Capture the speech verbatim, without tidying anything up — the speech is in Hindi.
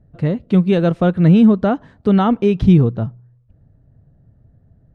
है, क्योंकि अगर फ़र्क नहीं होता तो नाम एक ही होता।